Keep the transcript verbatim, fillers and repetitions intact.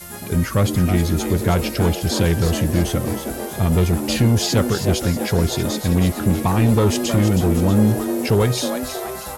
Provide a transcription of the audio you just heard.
and trust in Jesus with God's choice to save those who do so. Um, those are two separate, distinct choices. And when you combine those two into one choice,